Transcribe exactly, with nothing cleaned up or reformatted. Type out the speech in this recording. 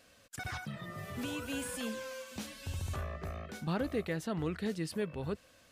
B B C. Bharat एक ऐसा मुल्क है जिसमें बहुत